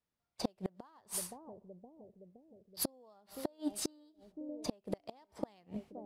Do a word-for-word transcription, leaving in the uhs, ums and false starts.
take the bus. So 飞机 take the airplane.